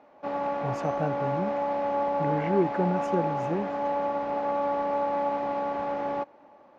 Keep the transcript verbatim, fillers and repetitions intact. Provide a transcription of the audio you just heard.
Dans certains pays, le jeu est commercialisé